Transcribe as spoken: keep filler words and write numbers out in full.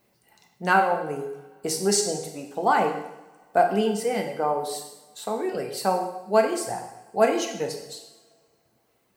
not only is listening to be polite, but leans in and goes, so really, so what is that? What is your business?